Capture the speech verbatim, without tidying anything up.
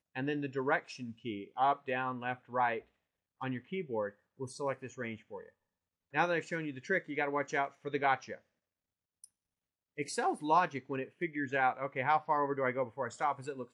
and then the direction key, up, down, left, right, on your keyboard will select this range for you. Now that I've shown you the trick, you got to watch out for the gotcha. Excel's logic when it figures out, okay, how far over do I go before I stop, is it looks